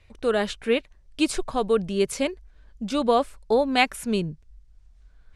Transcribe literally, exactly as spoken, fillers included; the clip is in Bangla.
যুক্তরাষ্ট্রের কিছু খবর দিয়েছেন জুবফ ও ম্যাক্সমিন।